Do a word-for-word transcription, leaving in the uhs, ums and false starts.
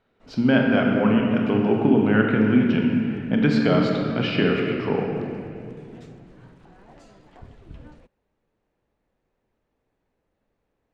met that morning at the local American Legion and discussed a sheriff's patrol.